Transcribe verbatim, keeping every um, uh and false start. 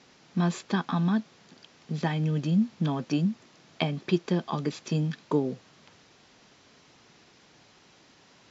Mustaq Ahmad Zainudin Nordin and Peter Augustine Goh